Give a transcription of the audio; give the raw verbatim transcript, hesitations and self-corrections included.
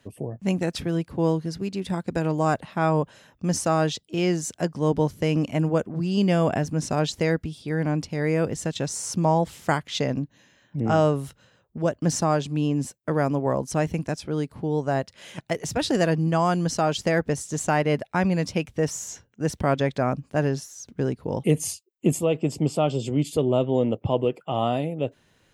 before. I think that's really cool because we do talk about a lot how massage is a global thing, and what we know as massage therapy here in Ontario is such a small fraction mm. of what massage means around the world. So I think that's really cool that, especially that a non-massage therapist decided, I'm going to take this this project on. That is really cool. It's it's like it's massage has reached a level in the public eye that